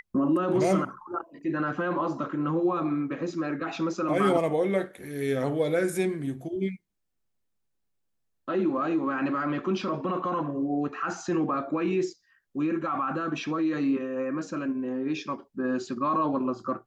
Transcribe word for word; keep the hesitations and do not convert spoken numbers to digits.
والله بص انا تمام. هقول على كده، انا فاهم قصدك ان هو بحيث ما يرجعش مثلا بعد. ايوه انا بقول لك إيه، هو لازم يكون. ايوه ايوه، يعني بقى ما يكونش ربنا كرمه واتحسن وبقى كويس ويرجع بعدها بشويه ي- مثلا يشرب سيجاره ولا سيجارتين